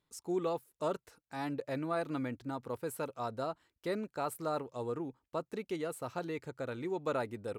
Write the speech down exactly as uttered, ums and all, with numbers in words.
School of earth and ಎನ್ವೈರ್ನಮೆಂಟ್ನ professor ಆದ ಕೆನ್ ಕಾಸ್ಲಾರ್ವ್ ಅವರು ಪತ್ರಿಕೆಯ ಸಹ ಲೇಖಕರಲ್ಲಿ ಒಬ್ಬರಾಗಿದ್ದರು.